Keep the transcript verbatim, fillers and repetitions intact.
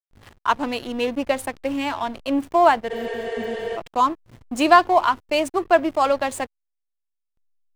आप हमें ईमेल भी कर सकते हैं on info at the rate जीवा डॉट कॉम। जीवा को आप फेसबुक पर भी फॉलो कर सकते हैं।